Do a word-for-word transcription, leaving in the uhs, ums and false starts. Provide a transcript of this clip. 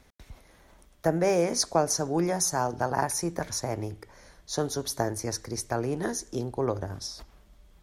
També és qualsevulla sal de l'àcid arsènic, són substàncies cristal·lines i incolores.